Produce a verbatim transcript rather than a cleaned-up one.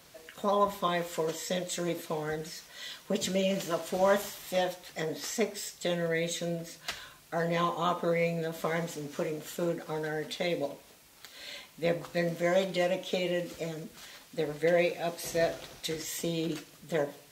qualify for century farms, which means the fourth, fifth, and sixth generations are now operating the farms and putting food on our table. They've been very dedicated, and they're very upset to see their